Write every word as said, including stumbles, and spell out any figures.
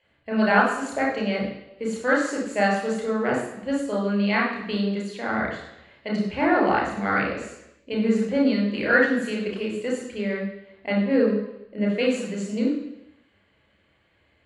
and without suspecting it, his first success was to arrest the pistol in the act of being discharged, and to paralyze Marius, in whose opinion the urgency of the case disappeared, and who, in the face of this new